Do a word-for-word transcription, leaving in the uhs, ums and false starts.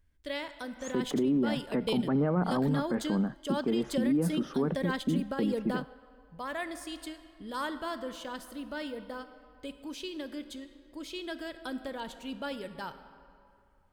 त्रै अंतर्राष्ट्रीय हवाई अड्डे न। लखनऊ च चौधरी चरण सिंह अंतर्राष्ट्रीय हवाई अड्डा, वाराणसी च लाल बहादुर शास्त्री हवाई अड्डा ते कुशीनगर च कुशीनगर अंतर्राष्ट्रीय हवाई अड्डा।